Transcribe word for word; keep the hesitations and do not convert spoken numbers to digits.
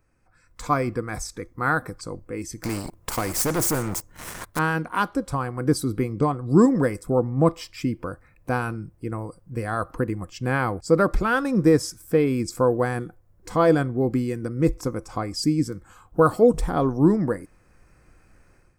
Thai domestic market, so basically Thai citizens. And at the time when this was being done, room rates were much cheaper than, you know, they are pretty much now. So they're planning this phase for when Thailand will be in the midst of its high season, where hotel room rates